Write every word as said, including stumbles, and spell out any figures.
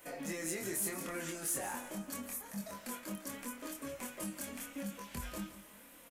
This is the same producer.